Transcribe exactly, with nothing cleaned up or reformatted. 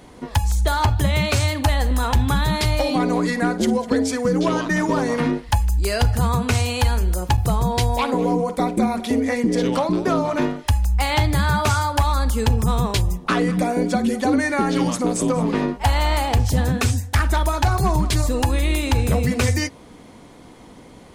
Stop playing with my mind. Woman no in a joke when she will want the wine. You call me on the phone. I know what a talking angel come down. And now I want you home. I tell Jackie girl me nah use no stone. Action. At a bag of mood. Sweet. Don't be